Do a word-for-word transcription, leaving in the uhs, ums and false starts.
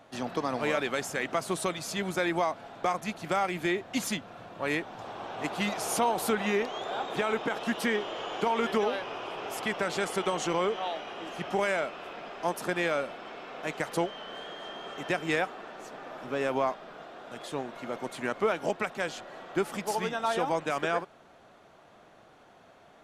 Thomas Longoria. Regardez, va essayer. Il passe au sol ici. Vous allez voir Bardi qui va arriver ici. Vous voyez, et qui, sans se lier, vient le percuter dans le dos. Ce qui est un geste dangereux qui pourrait euh, entraîner euh, un carton. Et derrière, il va y avoir une action qui va continuer un peu. Un gros plaquage de Fritz Lee sur Van der Merwe.